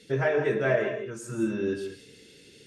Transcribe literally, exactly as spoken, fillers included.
所以他有点在就是